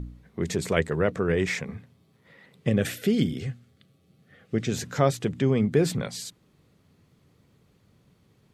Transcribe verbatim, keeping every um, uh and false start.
which is like a reparation, and a fee, which is the cost of doing business.